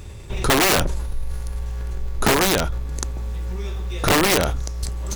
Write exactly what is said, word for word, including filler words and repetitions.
Korea. Korea. Korea.